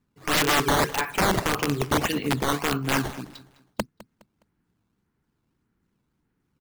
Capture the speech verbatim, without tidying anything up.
There was an actual shot on location in downtown Nancy.